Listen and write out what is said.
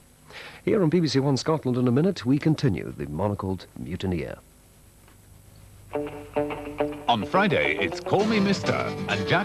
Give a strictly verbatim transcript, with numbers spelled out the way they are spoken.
Here on B B C One Scotland in a minute, we continue the monocled mutineer. On Friday, it's Call Me Mister and Jack